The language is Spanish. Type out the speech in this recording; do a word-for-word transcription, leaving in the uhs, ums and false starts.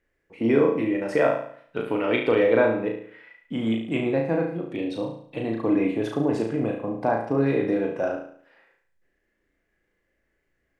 cogido y bien aseado. Entonces fue una victoria grande. Y, y mira que ahora que lo pienso, en el colegio es como ese primer contacto de, de verdad